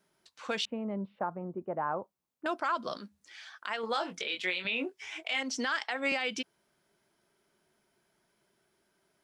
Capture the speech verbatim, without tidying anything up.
pushing and shoving to get out? No problem. I love daydreaming, and not every idea